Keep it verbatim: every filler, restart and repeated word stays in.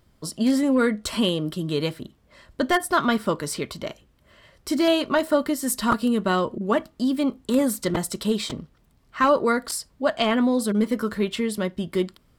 using the word tame can get iffy, but that's not my focus here today. Today, my focus is talking about what even is domestication, how it works, what animals or mythical creatures might be good